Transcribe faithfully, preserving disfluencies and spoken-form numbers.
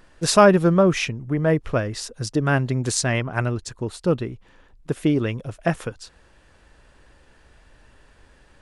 The side of emotion we may place as demanding the same analytical study, the feeling of effort.